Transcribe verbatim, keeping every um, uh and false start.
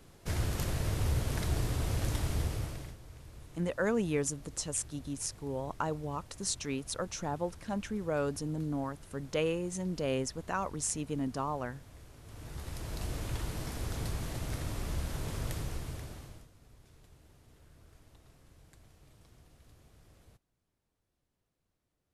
In the early years of the Tuskegee School, I walked the streets or traveled country roads in the North for days and days without receiving a dollar.